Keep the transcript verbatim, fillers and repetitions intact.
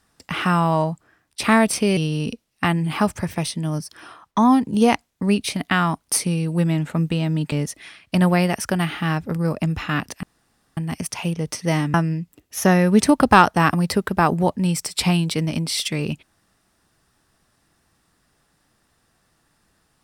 how charity and health professionals aren't yet reaching out to women from B M E in a way that's going to have a real impact and that is tailored to them. Um, so we talk about that, and we talk about what needs to change in the industry.